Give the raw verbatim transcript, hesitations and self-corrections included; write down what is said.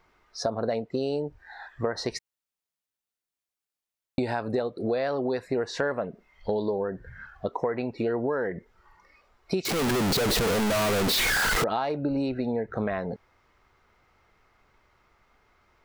Psalm one nineteen, verse six. You have dealt well with your servant, O Lord, according to your word. Teach me good judgment and knowledge, for I believe in your commandments.